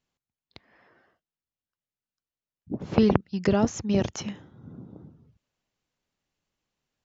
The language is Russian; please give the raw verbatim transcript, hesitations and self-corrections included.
фильм игра смерти